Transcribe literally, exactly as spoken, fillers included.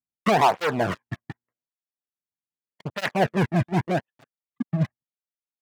不好混的。